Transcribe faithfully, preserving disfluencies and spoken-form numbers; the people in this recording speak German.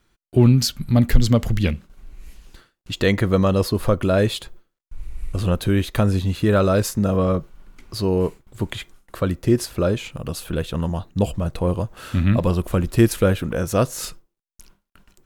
und man könnte es mal probieren. Ich denke, wenn man das so vergleicht, also natürlich kann sich nicht jeder leisten, aber so wirklich Qualitätsfleisch, das ist vielleicht auch nochmal noch mal teurer, mhm. aber so Qualitätsfleisch und Ersatz